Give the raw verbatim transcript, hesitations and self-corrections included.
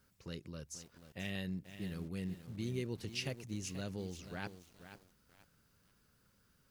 platelets. And, you know, when being able to check these levels rapidly